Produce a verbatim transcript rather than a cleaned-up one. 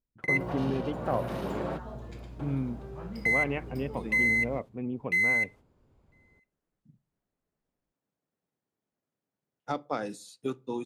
คนกินใน TikTok อย่างเงี้ยอืมผมว่าอันเนี้ยอันเนี้ยของจริงแล้วแบบมันมีผลมาก Rapaz, eu tô